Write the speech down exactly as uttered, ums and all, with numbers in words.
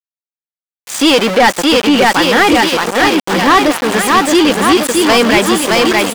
Все ребята, все ребята, фонарики, фонарики радостно засветили в лица своим родителям.